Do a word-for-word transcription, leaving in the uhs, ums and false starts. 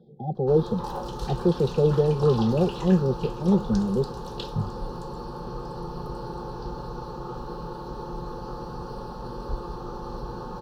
Operation. Officials say there was no injury to any commanders.